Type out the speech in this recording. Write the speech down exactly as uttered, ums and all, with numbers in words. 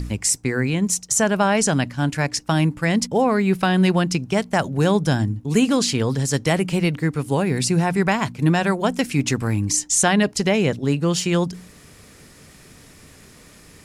Experienced set of eyes on a contract's fine print, or you finally want to get that will done? Legal Shield has a dedicated group of lawyers who have your back, no matter what the future brings. Sign up today at Legal Shield.